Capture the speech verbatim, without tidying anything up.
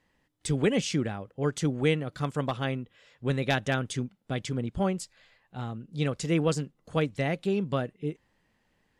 to win a shootout or to win a come from behind when they got down to by too many points. Um, you know, today wasn't quite that game, but it,